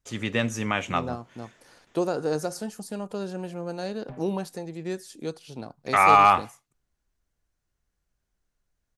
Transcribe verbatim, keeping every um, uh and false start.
Dividendos e mais nada. Não, não. Toda, as ações funcionam todas da mesma maneira. Umas têm dividendos e outras não. Essa é a Ah, diferença.